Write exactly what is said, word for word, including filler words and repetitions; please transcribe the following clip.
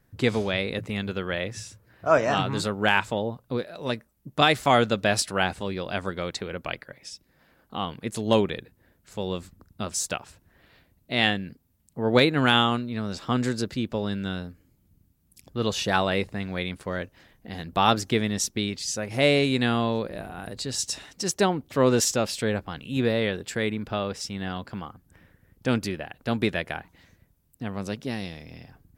giveaway at the end of the race. Oh, yeah. Uh, mm-hmm. There's a raffle, like by far the best raffle you'll ever go to at a bike race. Um, it's loaded full of, of stuff. And we're waiting around. You know, there's hundreds of people in the little chalet thing waiting for it. And Bob's giving his speech. He's like, hey, you know, uh, just just don't throw this stuff straight up on eBay or the Trading Post. You know, come on. Don't do that. Don't be that guy. And everyone's like, yeah, yeah, yeah, yeah.